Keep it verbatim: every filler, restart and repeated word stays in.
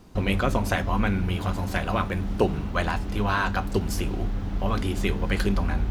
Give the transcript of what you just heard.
ผมเองก็สงสัยเพราะมันมีความสงสัยระหว่างเป็นตุ่มไวรัสที่ว่ากับตุ่มสิวเพราะบางทีสิวก็ไปขึ้นตรงนั้น